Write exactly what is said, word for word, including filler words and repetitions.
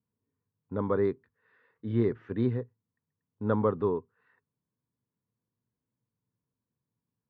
Number ایک، یہ free ہے۔ نمبر دو،